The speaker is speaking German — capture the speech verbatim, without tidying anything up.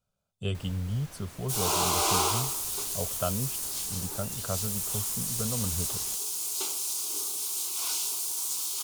Er ging nie zur Vorsorgeuntersuchung, auch dann nicht, wenn die Krankenkasse die Kosten übernommen hätte.